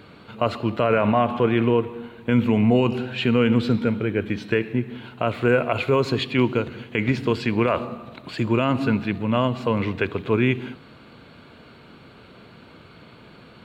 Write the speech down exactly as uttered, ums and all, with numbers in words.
ascultarea martorilor într-un mod și noi nu suntem pregătiți tehnic. Aș vrea, aș vrea să știu că există o siguranță, siguranță în tribunal sau în judecătorii